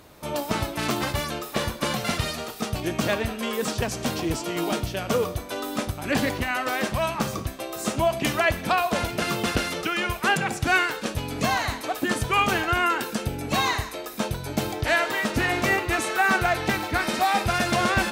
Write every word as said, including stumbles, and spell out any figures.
You're telling me it's just to chase the white shadow. And if you can't ride horse, smoky ride cow. Do you understand? Yeah. What is going on? Yeah. Everything in this land like it controlled by one.